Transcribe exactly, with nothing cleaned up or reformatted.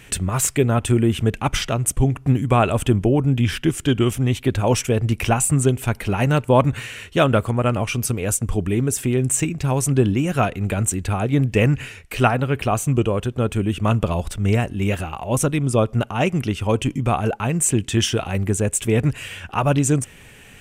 Maske natürlich mit Abstandspunkten überall auf dem Boden, die Stifte dürfen nicht getauscht werden, die Klassen sind verkleinert worden. Ja, und da kommen wir dann auch schon zum ersten Problem. Es fehlen Zehntausende Lehrer in ganz Italien, denn kleinere Klassen bedeutet natürlich, man braucht mehr Lehrer. Außerdem sollten eigentlich heute überall Einzeltische eingesetzt werden, aber die sind